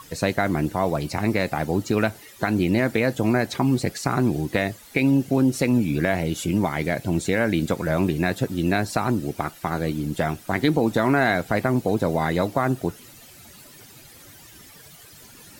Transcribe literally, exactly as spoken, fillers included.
世界文化遺產嘅大堡礁咧，近年咧被一種咧侵蝕珊瑚嘅荊冠星魚咧係損壞嘅，同時咧連續兩年咧出現咧珊瑚白化嘅現象。環境部長咧費登堡就話有關活